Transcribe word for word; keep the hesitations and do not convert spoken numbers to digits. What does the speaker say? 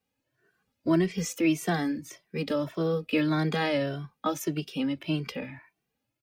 One of his three sons, Ridolfo Ghirlandaio, also became a painter.